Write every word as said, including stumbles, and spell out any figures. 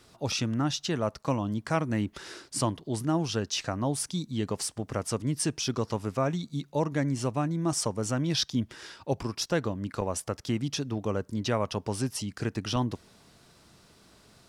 osiemnaście lat kolonii karnej. Sąd uznał, że Cichanouski i jego współpracownicy przygotowywali i organizowali masowe zamieszki. Oprócz tego Mikoła Statkiewicz, długoletni działacz opozycji i krytyk rządu,